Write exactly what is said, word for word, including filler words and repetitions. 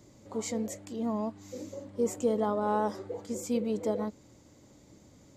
Cushions की हों। इसके अलावा किसी भी तरह